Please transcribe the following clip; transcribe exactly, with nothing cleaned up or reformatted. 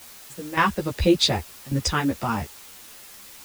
the math of a paycheck and the time it buys.